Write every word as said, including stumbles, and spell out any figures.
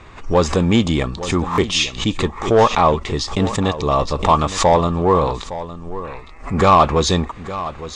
was the medium through which he could pour out his infinite love upon a fallen world. God was in